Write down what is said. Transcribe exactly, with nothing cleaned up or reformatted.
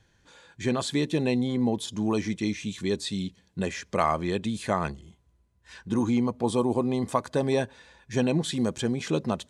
Že na světě není moc důležitějších věcí než právě dýchání. Druhým pozoruhodným faktem je, že nemusíme přemýšlet nad